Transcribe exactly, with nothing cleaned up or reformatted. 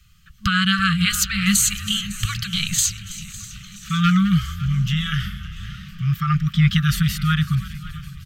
para a S B S em português. Fala, Lu. Bom dia. Vamos falar um pouquinho aqui da sua história com